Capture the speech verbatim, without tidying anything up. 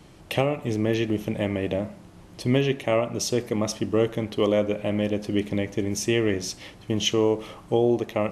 Current is measured with an ammeter. To measure current, the circuit must be broken to allow the ammeter to be connected in series to ensure all the current